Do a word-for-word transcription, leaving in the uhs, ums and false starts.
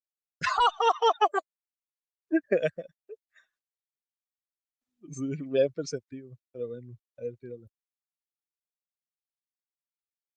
Sí, bien perceptivo, pero bueno, a ver, tírala.